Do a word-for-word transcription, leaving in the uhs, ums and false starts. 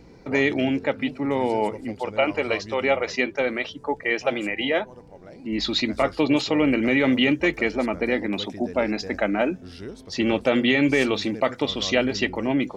de un capítulo importante en la historia reciente de México, que es la minería y sus impactos no solo en el medio ambiente, que es la materia que nos ocupa en este canal, sino también de los impactos sociales y económicos.